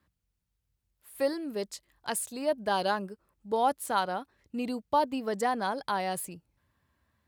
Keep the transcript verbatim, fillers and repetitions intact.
Film ਵਿਚ ਅਸਲੀਅਤ ਦਾ ਰੰਗ ਬਹੁਤ ਸਾਰਾ ਨਿਰੂਪਾ ਦੀ ਵਜ੍ਹਾ ਨਾਲ ਆਇਆ ਸੀ.